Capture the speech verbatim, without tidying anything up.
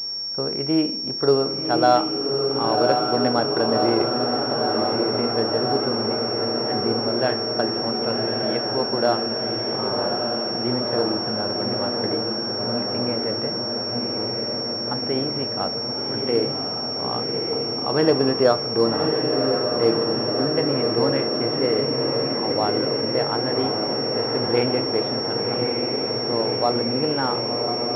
So ఇది ఇప్పుడు చాలా వరకు గుండె మార్పిడి అనేది దీంట్లో జరుగుతుంది. దీనివల్ల పది సంవత్సరాల ఎక్కువ కూడా జీవించగలుగుతున్నారు గుండె మార్పిడి. ఓన్లీ థింగ్ ఏంటంటే అంత ఈజీ కాదు, అంటే అవైలబిలిటీ ఆఫ్ డోనర్స్, అంటే గుండెని డొనేట్ చేసే వాళ్ళు అంటే already just brain dead patients అంటే, సో వాళ్ళు మిగిలిన